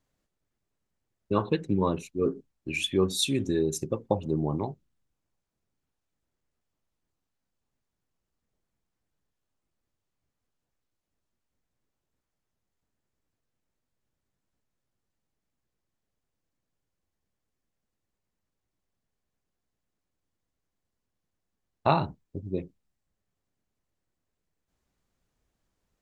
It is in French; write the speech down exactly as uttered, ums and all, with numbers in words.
Et en fait, moi, je suis au, je suis au sud, et c'est pas proche de moi, non? Ah, ok.